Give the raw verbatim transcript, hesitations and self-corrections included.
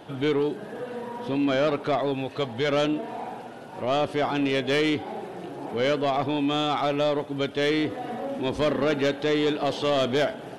يكبر ثم يركع مكبرا رافعا يديه ويضعهما على ركبتيه مفرجتي الأصابع